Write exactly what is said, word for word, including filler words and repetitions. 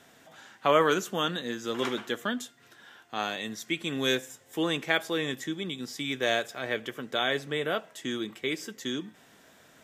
However, this one is a little bit different. Uh, in speaking with fully encapsulating the tubing, you can see that I have different dies made up to encase the tube.